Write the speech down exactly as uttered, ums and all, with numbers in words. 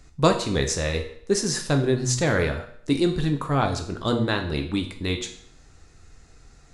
But, you may say, this is feminine hysteria, the impotent cries of an unmanly, weak nature.